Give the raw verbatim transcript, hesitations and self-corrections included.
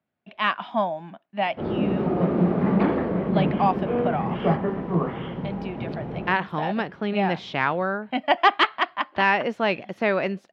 at home that you like often put off and do different things at instead. Home, cleaning yeah. the shower. That is like so. And